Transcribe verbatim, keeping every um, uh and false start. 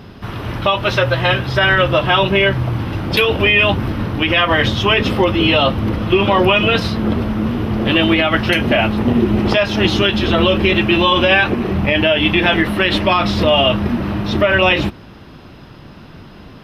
compass at the center of the helm here, tilt wheel. We have our switch for the uh, Lewmar windlass, and then we have our trim tabs. Accessory switches are located below that, and uh, you do have your fish box uh, spreader lights